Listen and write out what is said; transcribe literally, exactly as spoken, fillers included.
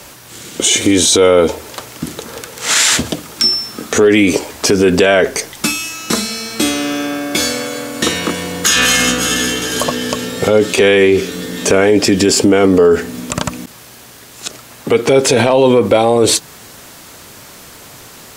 she's uh, pretty to the deck. Okay, time to dismember. But that's a hell of a balance.